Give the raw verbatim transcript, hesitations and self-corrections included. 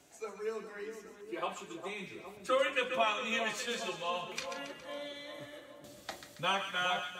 It's a real grease. It helps with the danger. Throw it in the pot and hear it sizzle, Mom. Knock, knock.